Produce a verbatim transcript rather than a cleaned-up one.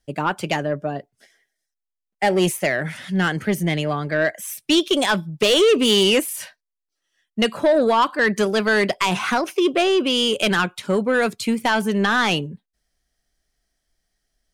they got together, but at least they're not in prison any longer. Speaking of babies, Nicole Walker delivered a healthy baby in October of two thousand nine.